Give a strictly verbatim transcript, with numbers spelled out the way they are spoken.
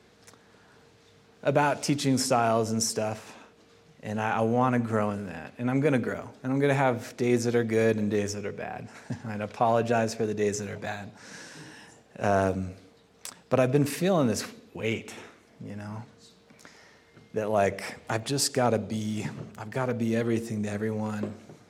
about teaching styles and stuff, and I, I want to grow in that, and I'm going to grow, and I'm going to have days that are good and days that are bad. I'd apologize for the days that are bad. Um, but I've been feeling this weight, you know, that like I've just got to be, I've got to be everything to everyone.